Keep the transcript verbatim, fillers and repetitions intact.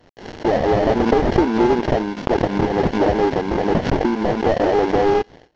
Yeah, I mean, basically moving from like a managed manner to managed team member all the way